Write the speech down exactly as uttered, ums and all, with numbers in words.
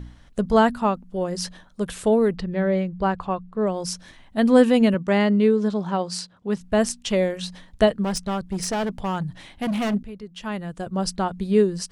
The Black Hawk boys looked forward to marrying Black Hawk girls and living in a brand-new little house with best chairs that must not be sat upon and hand-painted china that must not be used.